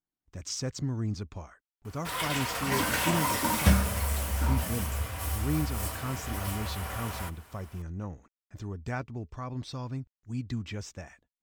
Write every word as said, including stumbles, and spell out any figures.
that sets Marines apart. With our fighting spirit, we don't get caught. We win. Marines are the constant our nation counts on to fight the unknown. And through adaptable problem solving, we do just that.